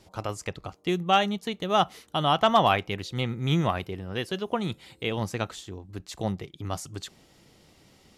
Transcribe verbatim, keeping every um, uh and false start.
片付けとかっていう場合については、あの、頭は開いているし、耳も開いているので、そういうところに、えー、音声学習をぶち込んでいます。ぶち